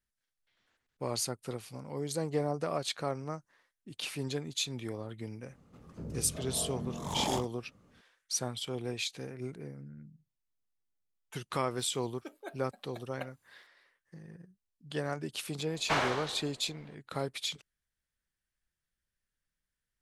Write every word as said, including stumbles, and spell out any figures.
Bağırsak tarafından. O yüzden genelde aç karnına iki fincan için diyorlar günde. Espresso olur, şey olur. Sen söyle işte e, Türk kahvesi olur, latte olur aynen. E, Genelde iki fincan için diyorlar. Şey için, e, kalp için